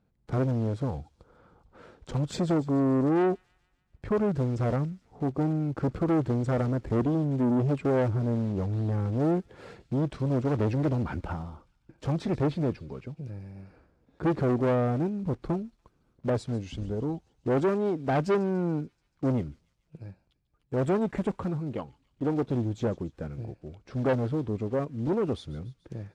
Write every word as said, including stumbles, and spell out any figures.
다른 의미에서 정치적으로 표를 든 사람 혹은 그 표를 든 사람의 대리인들이 해줘야 하는 역량을 이 두 노조가 내준 게 너무 많다. 정치를 대신해 준 거죠. 네. 그 결과는 보통 말씀해 주신 대로 여전히 낮은 운임, 네. 여전히 쾌적한 환경 이런 것들을 유지하고 있다는 네. 거고 중간에서 노조가 무너졌으면 네.